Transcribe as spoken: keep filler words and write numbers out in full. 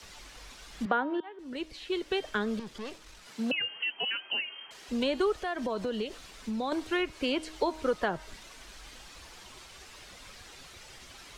বাংলার মৃৎশিল্পের আঙ্গিকে মেদুর তার বদলে মন্ত্রের তেজ ও প্রতাপ।